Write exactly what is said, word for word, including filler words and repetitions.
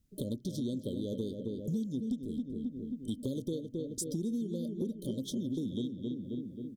Connect ചെയ്യാൻ കഴിയാതെ ഞാൻ ഞെട്ടിപ്പോയി. ഇക്കാലത്ത് സ്ഥിരതയുള്ള ഒരു കണക്ഷൻ ഇവിടെ ഇല്ല.